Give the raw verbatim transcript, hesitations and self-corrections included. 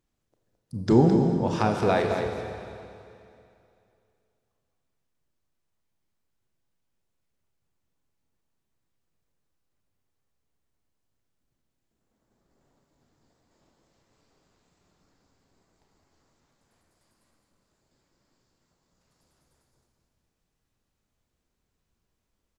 Doom o Half-Life.